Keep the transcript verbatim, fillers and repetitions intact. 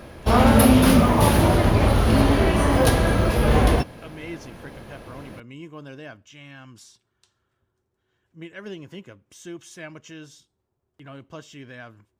Amazing freaking pepperoni. But I mean, you go in there, they have jams. I mean, everything you think of. Soups, sandwiches. You know, plus you, they have